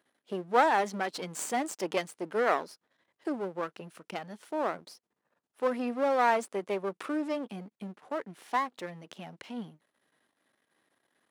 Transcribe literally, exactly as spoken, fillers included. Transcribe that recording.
He was much incensed against the girls who were working for Kenneth Forbes, for he realized that they were proving an important factor in the campaign.